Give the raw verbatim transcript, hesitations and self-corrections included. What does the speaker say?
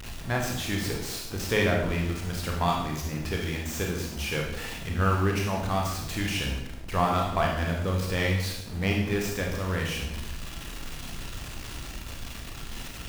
Massachusetts, the state, I believe, of Mister Motley's nativity and citizenship, in her original constitution, drawn up by men of those days, made this declaration: